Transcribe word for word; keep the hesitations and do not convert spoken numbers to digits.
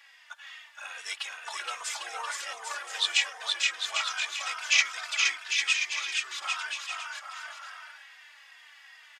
Uh, they can put it on the floor, floor, position one, choose five. They can shoot three, position four, five.